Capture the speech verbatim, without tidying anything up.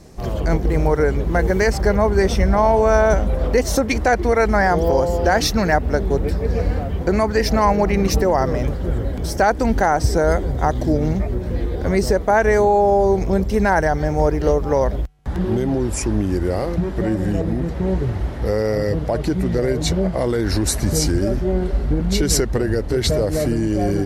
În primul rând, mă gândesc că în optzeci și nouă, deci sub dictatură noi am fost, da, și nu ne-a plăcut. În optzeci și nouă au murit niște oameni. Statul în casă, acum, mi se pare o întinare a memoriilor lor. Nemulțumirea privind uh, pachetul de legi ale justiției, ce se pregătește a fi